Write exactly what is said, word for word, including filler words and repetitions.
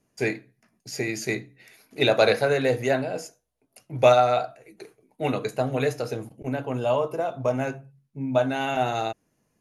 Sí, sí, sí. Y la pareja de lesbianas va, uno, que están molestas en una con la otra, van a, van a